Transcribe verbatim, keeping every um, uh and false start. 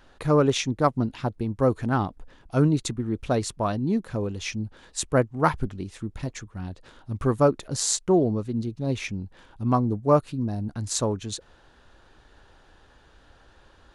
coalition government had been broken up, only to be replaced by a new coalition, spread rapidly through Petrograd and provoked a storm of indignation among the working men and soldiers.